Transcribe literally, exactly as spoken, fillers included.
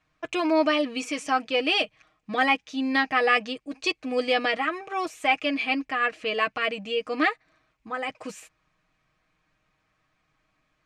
automobile विशेषज्ञले मलाई किन्नका लागि उचित मूल्यमा राम्रो सेकेन्ड ह्यान्ड कार फेला पारिदिएकोमा मलाई खुसी